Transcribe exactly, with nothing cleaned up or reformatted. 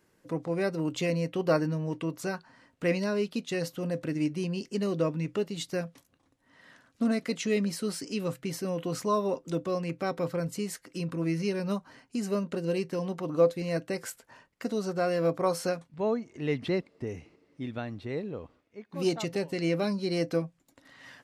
Проповядва учението, дадено му от отца, преминавайки често непредвидими и неудобни пътища. Но нека чуем Исус и в писаното слово, допълни папа Франциск импровизирано, извън предварително подготвения текст, като зададе въпроса: Вие четете ли Евангелието?